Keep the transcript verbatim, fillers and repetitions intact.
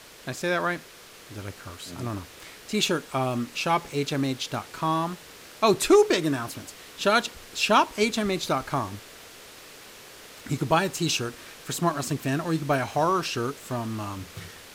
Did I say that right? Or did I curse? Mm-hmm. I don't know. T-shirt, um, shop H M H dot com. Oh, two big announcements. Shop, shop H M H dot com. You could buy a T-shirt for Smart Wrestling Fan, or you could buy a horror shirt from um,